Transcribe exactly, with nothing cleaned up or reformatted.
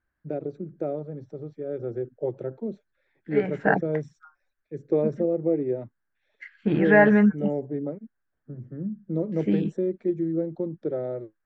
dar resultados en esta sociedad es hacer otra cosa. Y otra cosa Exacto. es, es toda esa barbaridad. Sí, Pues realmente, no, me ima- ujú, no, no sí. pensé que yo iba a encontrar